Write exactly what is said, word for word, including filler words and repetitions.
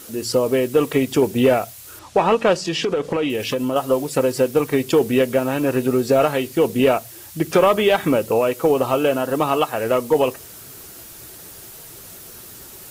Addis Ababa ee dalka Itoobiya waxa halkaasi shir ay kula yeesheen madaxda ugu sareysa dalka Itoobiya gaar ahaan ra'iisul wasaaraha Itoobiya Doctor Abiy Ahmed oo ay ka wada hadleen arrimaha la xiriira gobolka